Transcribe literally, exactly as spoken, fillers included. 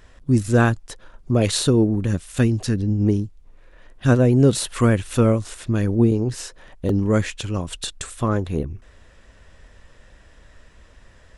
With that, my soul would have fainted in me, had I not spread forth my wings and rushed aloft to find him.